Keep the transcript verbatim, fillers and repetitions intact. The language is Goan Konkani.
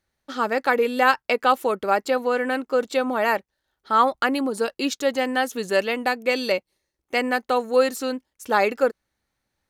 हांवें काडिल्ल्या एका फोटवाचें वर्णन करचें म्हळ्यार हांव आनी म्हजो इश्ट जेन्ना स्विझर्लंडाक गेल्ले तेन्ना तो वयर सून स्लायड कर